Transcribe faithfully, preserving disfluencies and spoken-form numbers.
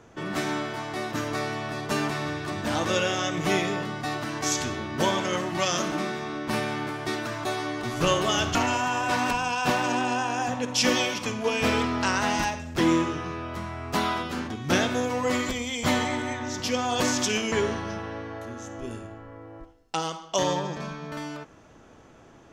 Now that I'm here, still wanna run, though I tried to change the way I feel. The memories just too real, 'cause babe, I'm all